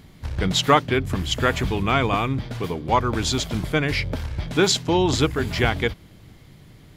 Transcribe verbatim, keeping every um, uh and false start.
Constructed from stretchable nylon with a water-resistant finish, this full zippered jacket